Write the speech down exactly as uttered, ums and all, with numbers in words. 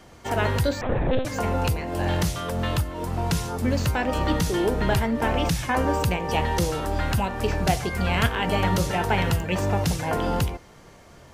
seratus sentimeter. Blus Paris itu bahan Paris halus dan jatuh. Motif batiknya ada yang beberapa yang restock kembali.